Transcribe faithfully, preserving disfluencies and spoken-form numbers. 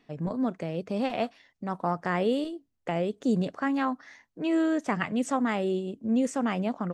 mỗi một cái thế hệ ấy, nó có cái cái kỷ niệm khác nhau. Như chẳng hạn như sau này như sau này nhé, khoảng